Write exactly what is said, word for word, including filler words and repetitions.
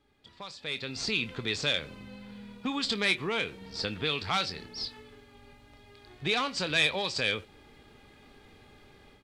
Phosphate and seed could be sown. Who was to make roads and build houses? The answer lay also